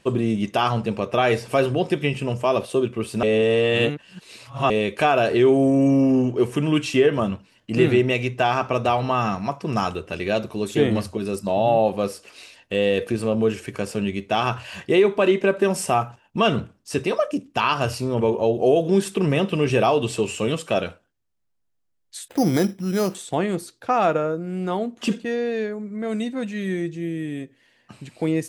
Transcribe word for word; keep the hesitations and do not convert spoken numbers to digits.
sobre guitarra um tempo atrás. Faz um bom tempo que a gente não fala sobre, por sinal. É, é, cara, eu, eu fui no luthier, mano, e levei Hum, minha guitarra pra dar uma, uma tunada, tá ligado? Coloquei algumas sim. coisas novas, é, fiz uma modificação de guitarra. E aí eu parei pra pensar, mano, você tem uma guitarra, assim, ou, ou- ou algum instrumento no geral dos seus sonhos, cara? Instrumento dos meus sonhos? Cara, não, Tipo, porque o meu nível de, de, de conhecimento